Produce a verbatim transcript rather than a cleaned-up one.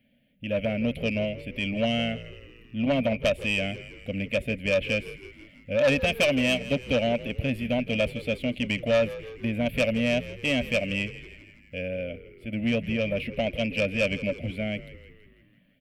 Il avait un autre nom, c'était loin, loin dans le passé, hein, comme les cassettes V H S. Euh, elle est infirmière, doctorante et présidente de l'Association québécoise des infirmières et infirmiers. Euh, c'est the real deal, là, je suis pas en train de jaser avec mon cousin